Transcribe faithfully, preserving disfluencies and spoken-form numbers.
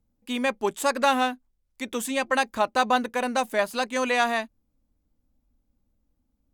ਕੀ ਮੈਂ ਪੁੱਛ ਸਕਦਾ ਹਾਂ ਕਿ ਤੁਸੀਂ ਆਪਣਾ ਖਾਤਾ ਬੰਦ ਕਰਨ ਦਾ ਫੈਸਲਾ ਕਿਉਂ ਲਿਆ ਹੈ?